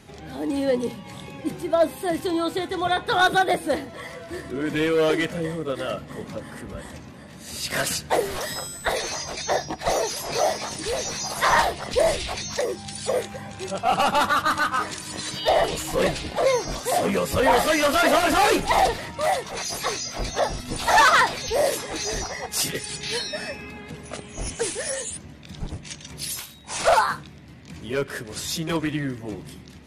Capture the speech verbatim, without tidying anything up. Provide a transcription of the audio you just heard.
兄上に一番最初に教えてもらった技です。腕を上げたようだな、琥珀丸。しかし遅い遅い遅い遅い遅い遅い遅い散れ。よくも忍び流奥義